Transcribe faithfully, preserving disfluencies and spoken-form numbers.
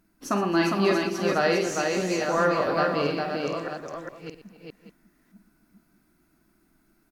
Someone like Someone you have some advice before, what would that be?